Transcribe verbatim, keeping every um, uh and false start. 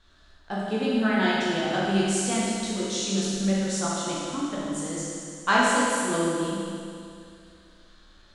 of giving her an idea of the extent to which she must permit herself to make confidences, I said slowly,